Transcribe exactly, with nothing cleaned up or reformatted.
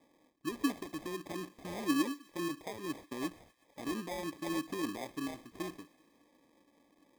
This is episode comes to you from the Partner Space at Inbound twenty-two in Boston, Massachusetts.